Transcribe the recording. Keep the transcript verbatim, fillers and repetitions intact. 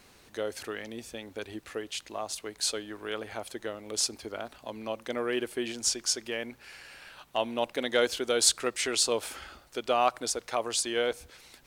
go through anything that he preached last week, so you really have to go and listen to that. I'm not going to read Ephesians six again. I'm not going to go through those scriptures of the darkness that covers the earth.